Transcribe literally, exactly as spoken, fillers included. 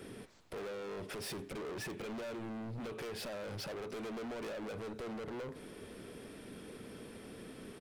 pero pues si, si premian lo que es saber tener memoria en vez de entenderlo,